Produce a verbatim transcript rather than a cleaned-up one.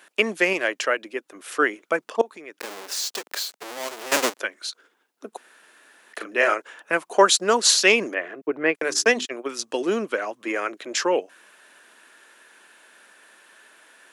In vain I tried to get them free by poking at them with sticks and long-handled things. The come down, and of course no sane man would make an ascension with his balloon valve beyond control.